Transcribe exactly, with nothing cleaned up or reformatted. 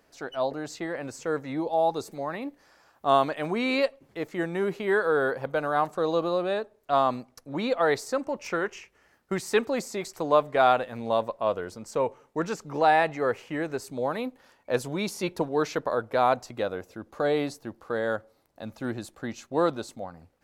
Mister Elders here and to serve you all this morning. Um, and we, if you're new here or have been around for a little bit, um, we are a simple church who simply seeks to love God and love others. And so we're just glad you're here this morning as we seek to worship our God together through praise, through prayer, and through His preached word this morning.